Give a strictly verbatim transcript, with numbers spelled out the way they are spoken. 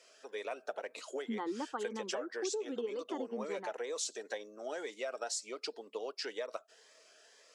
del alta para que juegue frente a Chargers. El domingo tuvo nueve acarreos, setenta y nueve yardas y ocho punto ocho yardas